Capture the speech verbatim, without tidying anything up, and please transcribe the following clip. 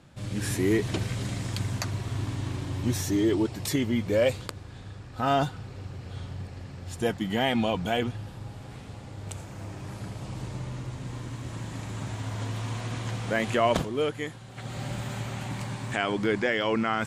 You see it. You see it with the T V day. Huh? Step your game up, baby. Thank y'all for looking. Have a good day. oh nine